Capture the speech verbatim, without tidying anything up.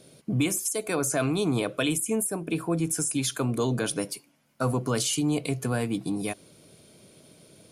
Без всякого сомнения, палестинцам приходится слишком долго ждать воплощения этого видения.